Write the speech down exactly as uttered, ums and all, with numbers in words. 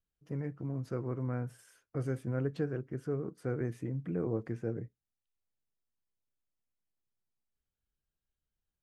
Tiene como un sabor más, o sea, si no le echas el queso, ¿sabe simple o a qué sabe?